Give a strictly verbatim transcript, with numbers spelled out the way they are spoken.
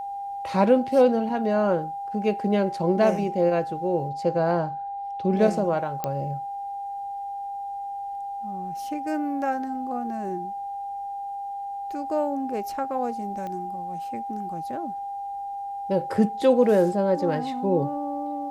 다른 표현을 하면 그게 그냥 정답이 네, 돼가지고 제가 돌려서 네. 말한 거예요. 어, 식은다는 거는 뜨거운 게 차가워진다는 거가 식는 거죠? 그냥 그쪽으로 연상하지 마시고, 어,